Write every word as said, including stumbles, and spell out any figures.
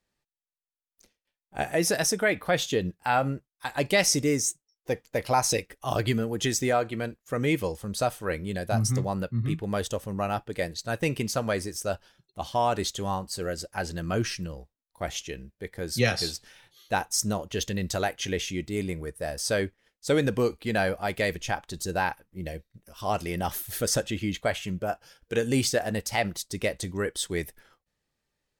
Uh, it's, that's a great question. Um, I, I guess it is the the classic argument, which is the argument from evil, from suffering. You know, that's mm-hmm, the one that mm-hmm. people most often run up against. And I think in some ways it's the the hardest to answer as as an emotional question, because yes. because that's not just an intellectual issue you're dealing with there. So so in the book, you know, I gave a chapter to that. You know, hardly enough for such a huge question, but but at least an attempt to get to grips with